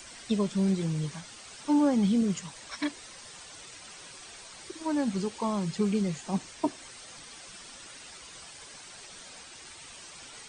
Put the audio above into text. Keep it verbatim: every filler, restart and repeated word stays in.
이거 좋은 질문이다. 휴무에는 힘을 줘. 휴무는 무조건 졸린 애 써.